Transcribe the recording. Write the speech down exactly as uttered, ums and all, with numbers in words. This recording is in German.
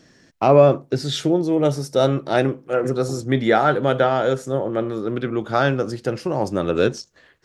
Aber es ist schon so, dass es dann einem, also dass es medial immer da ist, ne, und man mit dem Lokalen sich dann schon auseinandersetzt.